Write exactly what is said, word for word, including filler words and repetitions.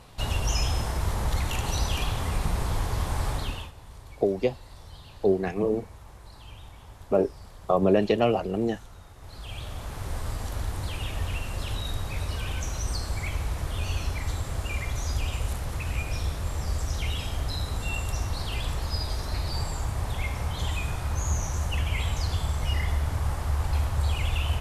Ù chứ, ù nặng luôn. Mà, ờ, mà lên trên đó lạnh lắm nha.